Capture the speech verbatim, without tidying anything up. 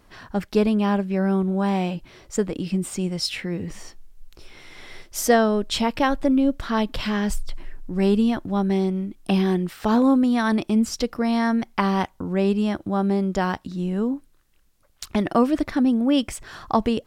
of getting out of your own way so that you can see this truth. So check out the new podcast, Radiant Woman, and follow me on Instagram at radiant woman dot u. And over the coming weeks, I'll be